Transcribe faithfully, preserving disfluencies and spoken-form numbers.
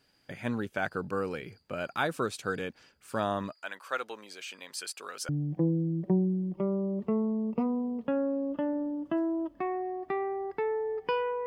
Henry Thacker Burleigh, but I first heard it from an incredible musician named Sister Rosette.